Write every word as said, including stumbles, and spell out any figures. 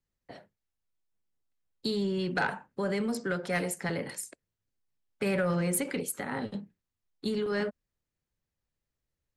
Y va, podemos bloquear escaleras, pero es de cristal. Y luego